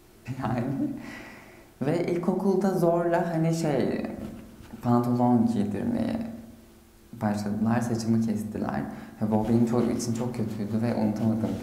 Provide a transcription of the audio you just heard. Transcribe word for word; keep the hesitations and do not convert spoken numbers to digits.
Yani ve ilkokulda zorla hani şey pantolon giydirmeye başladılar, saçımı kestiler. Ve bu benim çok, için çok kötüydü ve unutamadığım